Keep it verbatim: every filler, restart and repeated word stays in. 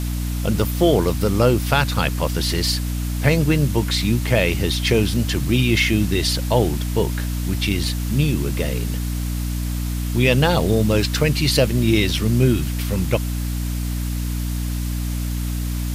and the fall of the low-fat hypothesis, Penguin Books U K has chosen to reissue this old book, which is new again. We are now almost twenty-seven years removed from Doctor